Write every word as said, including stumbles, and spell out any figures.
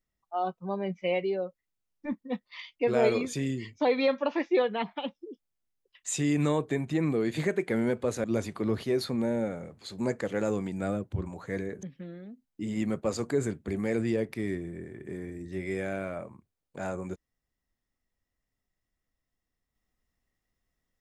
Ah, tómame en serio, que Claro, soy, sí. soy bien profesional. Sí, no, te entiendo. Y fíjate que a mí me pasa, la psicología es una, pues, una carrera dominada por mujeres. Ujú. Y me pasó que desde el primer día que eh, llegué a, a donde